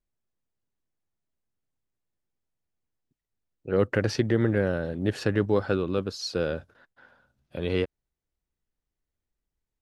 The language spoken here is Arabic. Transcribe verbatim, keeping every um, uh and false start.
لو الكراسي الجيمنج أنا نفسي اجيب واحد والله، بس آه، يعني هي